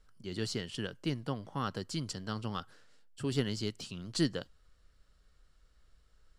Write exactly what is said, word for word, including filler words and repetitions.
也就显示了电动化的进程当中啊，出现了一些停滞的